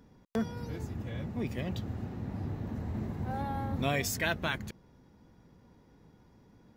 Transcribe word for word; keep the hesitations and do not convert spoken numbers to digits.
Yes, you can. No, you can't. Uh, nice, scat back.